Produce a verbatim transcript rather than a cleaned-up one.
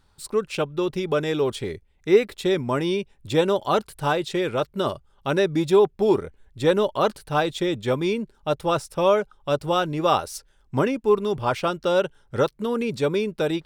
સંસ્કૃત શબ્દોથી બનેલો છે, એક છે મણિ જેનો અર્થ થાય છે રત્ન અને બીજો પુર જેનો અર્થ થાય છે જમીન અથવા સ્થળ અથવા નિવાસ, મણિપુરનું ભાષાંતર રત્નોની જમીન તરીકે